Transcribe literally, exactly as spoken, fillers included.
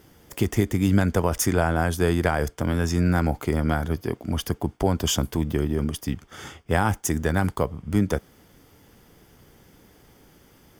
Két hétig így ment a vacillálás, de így rájöttem, hogy ez így nem oké, mert hogy most akkor pontosan tudja, hogy ő most így játszik, de nem kap büntet.